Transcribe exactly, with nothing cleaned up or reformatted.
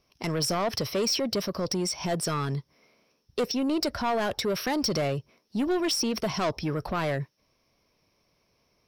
and resolve to face your difficulties heads-on. If you need to call out to a friend today, you will receive the help you require.